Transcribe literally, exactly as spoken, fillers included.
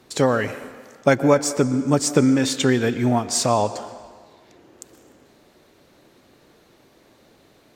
story? Like, what's the what's the mystery that you want solved?